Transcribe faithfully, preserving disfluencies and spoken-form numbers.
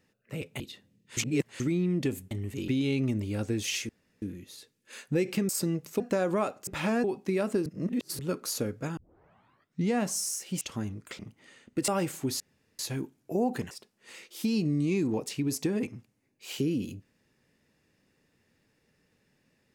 They ate. She dreamed of envy, being in the other's shoes. They kinsed and thought their ruts thought the others didn't look so bad. Yes, he's time clean, but life was so organized. He knew what he was doing. He